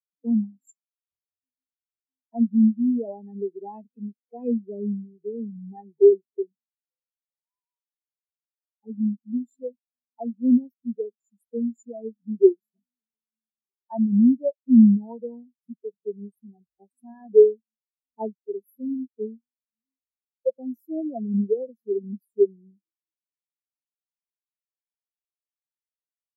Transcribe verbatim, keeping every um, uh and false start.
tomas algún día van a lograr que me caiga y me dé un mal golpe. O incluso algunas cuya existencia es dudosa. A menudo ignoro si pertenecen al pasado, al presente o tan solo al universo de mis sueños.